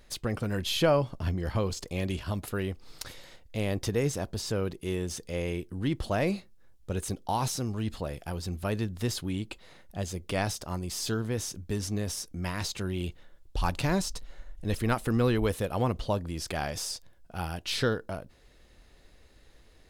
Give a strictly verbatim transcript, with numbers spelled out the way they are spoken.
Sprinkler Nerds Show. I'm your host, Andy Humphrey, and today's episode is a replay, but it's an awesome replay. I was invited this week as a guest on the Service Business Mastery podcast, and if you're not familiar with it, I want to plug these guys. Uh, Chur- uh,